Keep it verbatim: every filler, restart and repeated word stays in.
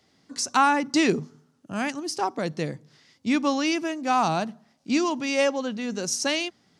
works I do. All right, let me stop right there. You believe in God, you will be able to do the same